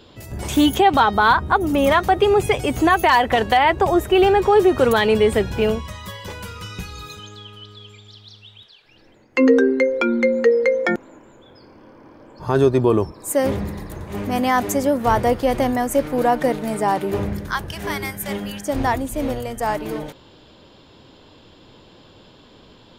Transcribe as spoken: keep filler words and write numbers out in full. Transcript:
ठीक है बाबा, अब मेरा पति मुझसे इतना प्यार करता है तो उसके लिए मैं कोई भी कुर्बानी दे सकती हूँ। हाँ ज्योति बोलो। सर, मैंने आपसे जो वादा किया था मैं उसे पूरा करने जा रही हूँ। आपके फाइनेंसर वीर चंदानी से मिलने जा रही हूँ।